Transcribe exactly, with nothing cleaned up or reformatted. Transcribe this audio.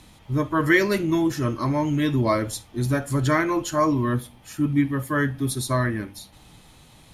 The prevailing notion among midwives is that vaginal childbirth should be preferred to cesareans.